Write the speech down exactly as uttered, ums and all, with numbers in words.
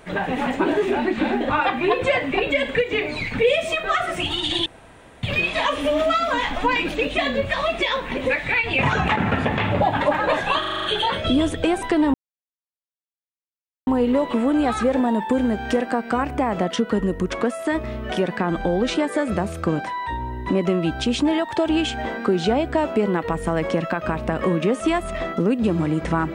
Gıcıt, gıcıt, gıcıt. Пересипался. Ой, сейчас ты улетел. Да, конечно. Ёс эскана Майлёк вон я сверманы пырны керка карта да чукадны пучкасса, керкан олыш ясас да скот. Медым витчишны лёктор еш, кыжайка перна пасала керка карта уджас яс, лудья молитва.